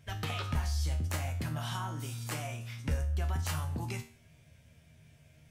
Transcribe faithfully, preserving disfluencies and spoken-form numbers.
다시 back I'm a holiday 느껴봐 천국의